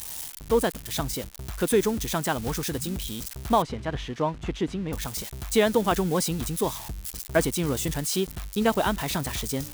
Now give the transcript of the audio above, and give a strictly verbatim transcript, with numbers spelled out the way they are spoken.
都在等着上线，可最终只上架了魔术师的金皮，冒险家的时装却至今没有上线。既然动画中模型已经做好，而且进入了宣传期，应该会安排上架时间。